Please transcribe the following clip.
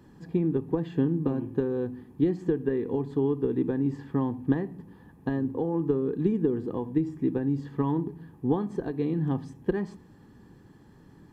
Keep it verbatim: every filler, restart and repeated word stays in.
Ask him the question, but uh, yesterday also the Lebanese front met, and all the leaders of this Lebanese front once again have stressed